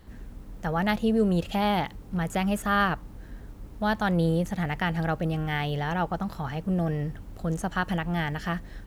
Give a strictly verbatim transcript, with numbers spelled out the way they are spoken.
แต่ว่าหน้าที่วิวมีแค่มาแจ้งให้ทราบว่าตอนนี้สถานการณ์ทางเราเป็นยังไงแล้วเราก็ต้องขอให้คุณนนท์พ้นสภาพพนักงานนะคะ